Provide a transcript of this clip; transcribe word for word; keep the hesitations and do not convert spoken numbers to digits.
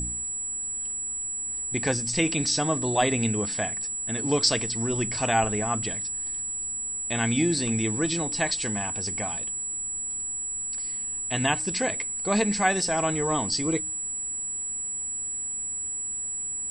because it's taking some of the lighting into effect, and it looks like it's really cut out of the object. And I'm using the original texture map as a guide. And that's the trick. Go ahead and try this out on your own. See what it